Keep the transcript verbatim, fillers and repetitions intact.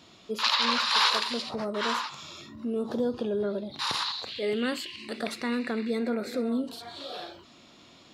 Esos son los espectáculos jugadores. No creo que lo logre. Y además acá estaban cambiando los zoomings